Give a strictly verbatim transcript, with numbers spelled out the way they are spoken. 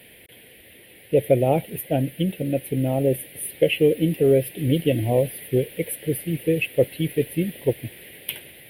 Der Verlag ist ein internationales Special-Interest-Medienhaus für exklusive sportive Zielgruppen.